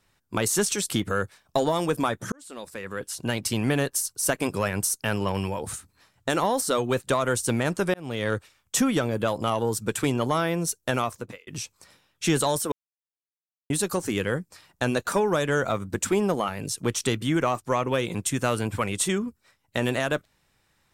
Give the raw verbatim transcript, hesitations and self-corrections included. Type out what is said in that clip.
My Sister's Keeper, along with my personal favorites, nineteen minutes, Second Glance, and Lone Wolf. And also with daughter Samantha Van Leer, two young adult novels, Between the Lines and Off the Page. She is also a musical theater and the co-writer of Between the Lines, which debuted off-Broadway in two thousand twenty-two, and an adaptation